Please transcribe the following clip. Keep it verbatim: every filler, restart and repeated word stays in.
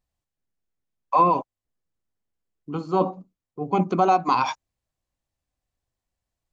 اه بالظبط. وكنت بلعب مع